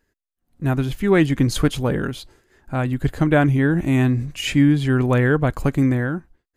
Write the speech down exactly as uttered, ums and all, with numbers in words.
Now there's a few ways you can switch layers. Uh, you could come down here and choose your layer by clicking there.